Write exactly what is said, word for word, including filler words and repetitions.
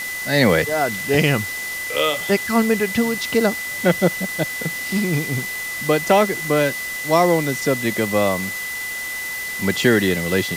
Anyway. God damn. Ugh. They call me the two-inch killer. But talk. But while we're on the subject of um, maturity in a relationship.